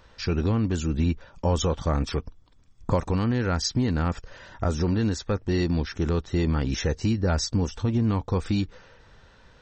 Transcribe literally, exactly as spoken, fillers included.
شدگان به زودی آزاد خواهند شد. کارکنان رسمی نفت از جمله نسبت به مشکلات معیشتی، دستمزدهای ناکافی